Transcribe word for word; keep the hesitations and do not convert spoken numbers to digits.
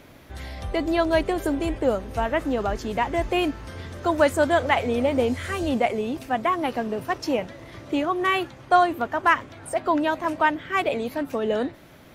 Được nhiều người tiêu dùng tin tưởng và rất nhiều báo chí đã đưa tin. Cùng với số lượng đại lý lên đến hai nghìn đại lý và đang ngày càng được phát triển, thì hôm nay tôi và các bạn sẽ cùng nhau tham quan hai đại lý phân phối lớn